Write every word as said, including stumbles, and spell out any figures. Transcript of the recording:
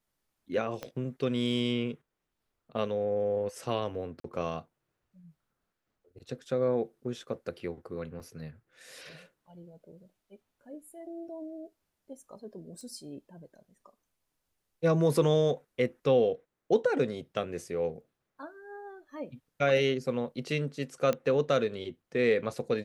いや、本当に、あのーサーモンとか、うん。めちゃくちゃ美味しかった記憶がありますね。ありがとうございます。え、海鮮丼ですか？それともお寿司食べたんですか？いや、もうその、えっと、小樽に行ったんですよ。ああー、はい。一回、その、一日使って小樽に行って、まあ、そこで